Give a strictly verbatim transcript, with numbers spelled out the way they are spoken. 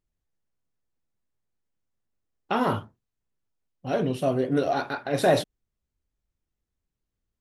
Ah, ay, no sabe. No, a- a- o sea,